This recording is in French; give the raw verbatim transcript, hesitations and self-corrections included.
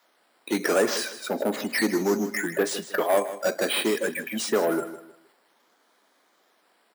Les graisses sont constituées de molécules d'acide gras attachées à du glycérol.